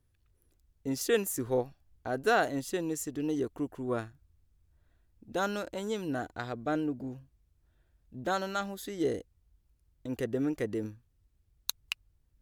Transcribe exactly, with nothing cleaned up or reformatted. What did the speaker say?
Nhyiren si hɔ. Adze a nhyiren no si do no yɛ kurukuruwa. Dan no enyim na ahaban no gu. Dan no n'ahosu yɛ nkɛdem nkɛdem.